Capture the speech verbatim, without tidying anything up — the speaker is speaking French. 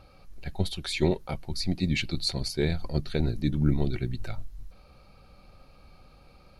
La construction à proximité du château de Sancerre entraîne un dédoublement de l'habitat.